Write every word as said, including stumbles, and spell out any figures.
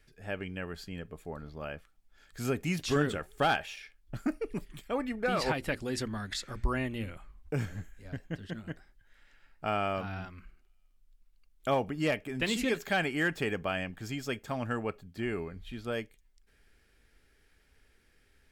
having never seen it before in his life. Because like these True. burns are fresh. How would you know? These high-tech laser marks are brand new. Yeah, there's no... Um, um, oh, but yeah, then she gets kind of irritated by him because he's like telling her what to do. And she's like,